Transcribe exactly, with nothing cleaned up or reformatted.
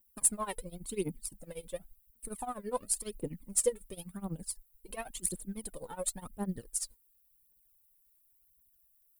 That's my opinion too, said the Major. For if I am not mistaken, instead of being harmless, the Gauchos are formidable out-and-out bandits.